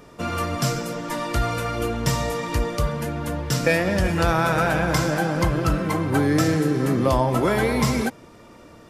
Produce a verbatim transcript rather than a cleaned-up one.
And I will always